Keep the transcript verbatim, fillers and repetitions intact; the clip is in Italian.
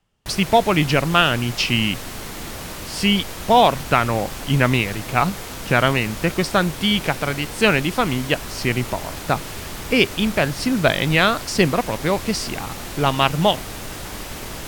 questi popoli germanici si portano in America, chiaramente, questa antica tradizione di famiglia si riporta. E in Pennsylvania sembra proprio che sia la marmot